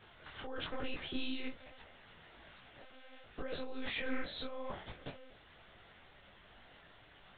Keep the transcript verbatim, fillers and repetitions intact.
four twenty p resolution, so